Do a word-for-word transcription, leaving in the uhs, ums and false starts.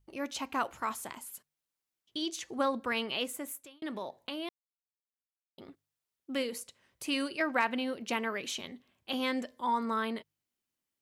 your checkout process. Each will bring a sustainable and boost to your revenue generation and online